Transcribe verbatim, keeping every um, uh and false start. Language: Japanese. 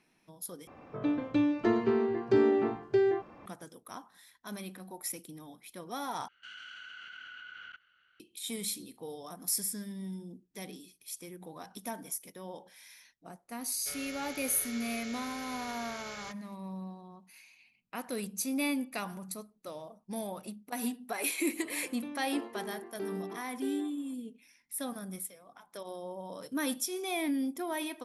そうです方とかアメリカ国籍の人は修士にこうあの進んだりしてる子がいたんですけど、私はですね、まあ、あのあといちねんかんもちょっともういっぱいいっぱいいっぱいいっぱいだったのもあり、そうなんですよ。あと、まあいちねんとはいえ